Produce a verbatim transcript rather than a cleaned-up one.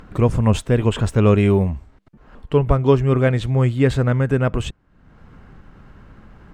Μικρόφωνο Στέργος Καστελορίου. Τον Παγκόσμιο Οργανισμό Υγείας αναμένεται να προσεγγίσει